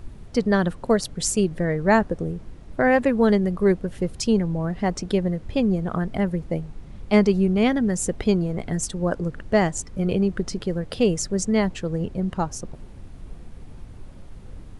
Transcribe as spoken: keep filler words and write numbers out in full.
did not of course proceed very rapidly, for everyone in the group of fifteen or more had to give an opinion on everything, and a unanimous opinion as to what looked best in any particular case was naturally impossible.